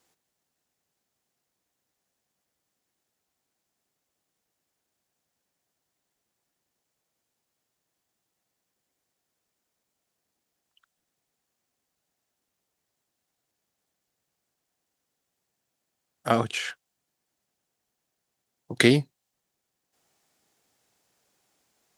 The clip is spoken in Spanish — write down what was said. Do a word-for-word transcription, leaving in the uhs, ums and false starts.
Ouch. Okey.